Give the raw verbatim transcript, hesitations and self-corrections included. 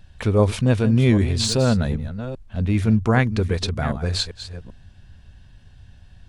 Kladov never knew his surname, and even bragged a bit about this.